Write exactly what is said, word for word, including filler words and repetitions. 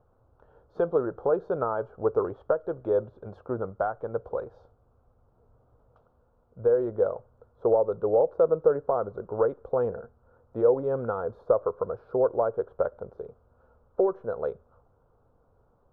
Simply replace the knives with their respective gibs and screw them back into place. There you go. So while the DeWalt seven thirty-five is a great planer, the O E M knives suffer from a short life expectancy. Fortunately,